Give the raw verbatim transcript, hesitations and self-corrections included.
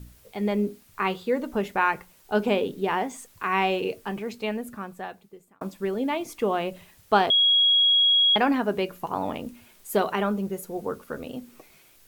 And then I hear the pushback. Okay, yes, I understand this concept. This sounds really nice, Joy, but I don't have a big following, so I don't think this will work for me.